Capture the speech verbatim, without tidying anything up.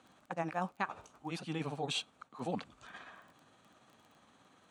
Uiteindelijk wel, ja. Hoe heeft dat je leven vervolgens gevormd?